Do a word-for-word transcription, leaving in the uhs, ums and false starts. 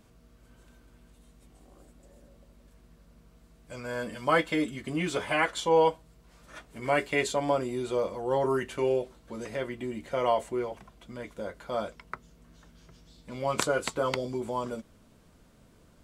And then in my case, you can use a hacksaw. In my case, I'm going to use a, a rotary tool with a heavy-duty cutoff wheel to make that cut. And once that's done, we'll move on to